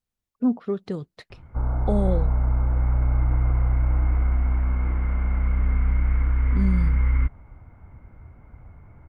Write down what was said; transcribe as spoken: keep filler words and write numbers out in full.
그럼 그럴 때 어떡해? 어, 음,